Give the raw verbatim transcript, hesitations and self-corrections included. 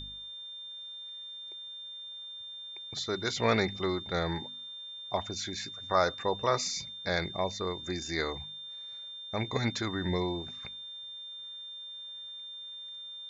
So this one includes um, Office three sixty-five Pro Plus and also Visio. I'm going to remove